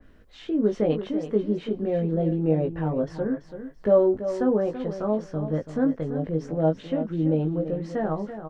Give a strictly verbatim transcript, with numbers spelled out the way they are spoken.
She was anxious that he should marry Lady Mary Palliser, though so anxious also that something of his love should remain with herself.